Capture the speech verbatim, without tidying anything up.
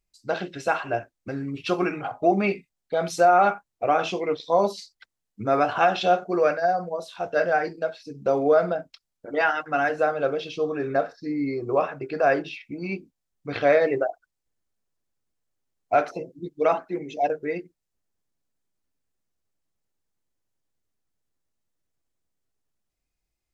داخل في سحله من الشغل الحكومي كام ساعه، رايح الشغل الخاص، ما بلحقش اكل وانام واصحى تاني اعيد نفس الدوامه. طب يا عم انا عايز اعمل يا باشا شغل لنفسي لوحدي كده اعيش فيه بخيالي بقى، اكسب فلوس براحتي ومش عارف ايه.